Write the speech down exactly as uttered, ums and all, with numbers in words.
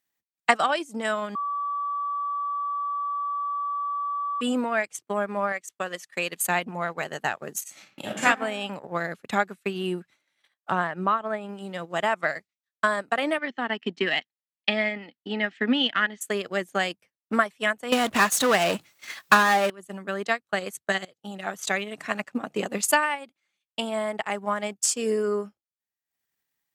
I've always known be more, explore more, explore this creative side more, whether that was, you know, traveling or photography, uh, modeling, you know, whatever. Um, but I never thought I could do it. And, you know, for me, honestly, it was like my fiance had passed away. I was in a really dark place, but, you know, I was starting to kind of come out the other side. And I wanted to